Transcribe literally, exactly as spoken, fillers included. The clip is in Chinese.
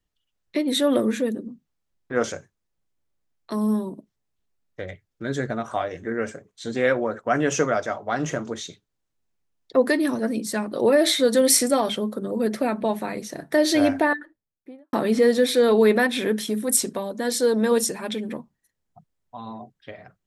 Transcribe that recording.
哎，你是用冷水的吗？热水。哦，对，冷水可能好一点，就热水，直接我完全睡不了觉，完全不行。我跟你好像挺像的，我也是，就是洗澡的时候可能会突然爆发一下，但是一对，般比较好一些，就是我一般只是皮肤起包，但是没有其他症状。哦，这样。